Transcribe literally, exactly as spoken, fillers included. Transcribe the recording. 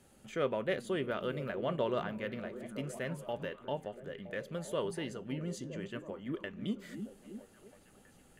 sure about that. So if you are earning like one dollar, I'm getting like fifteen cents off that off of the investment. So I would say it's a win-win situation for you and me.